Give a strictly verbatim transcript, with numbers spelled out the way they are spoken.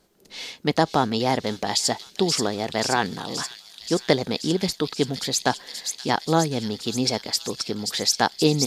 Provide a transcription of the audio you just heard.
Me tapaamme Järvenpäässä Tuusulajärven rannalla. Juttelemme ilvestutkimuksesta ja laajemminkin nisäkästutkimuksesta ennen